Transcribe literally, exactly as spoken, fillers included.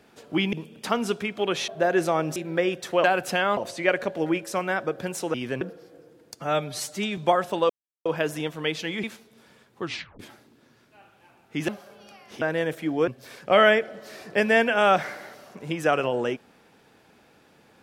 We need tons of people to, sh- that is on May twelfth, out of town. So you got a couple of weeks on that, but pencil that even. Um, Steve Bartholow has the information. Are you, Steve? Where's Steve? He's in? That in if you would. All right. And then uh, he's out at a lake.